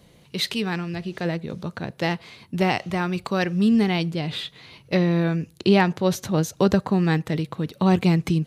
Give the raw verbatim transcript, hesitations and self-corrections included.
és kívánom nekik a legjobbakat. De, de, de amikor minden egyes ö, ilyen poszthoz oda kommentelik, hogy Argentin